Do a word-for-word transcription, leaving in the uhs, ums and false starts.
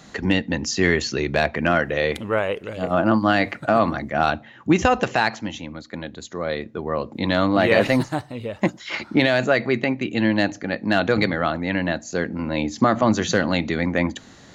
commitment seriously back in our day. Right, right. You know? And I'm like, oh my God. We thought the fax machine was going to destroy the world, you know? Like, yeah. I think, yeah. you know, it's like we think the internet's going to, now don't get me wrong, the internet's certainly, smartphones are certainly doing things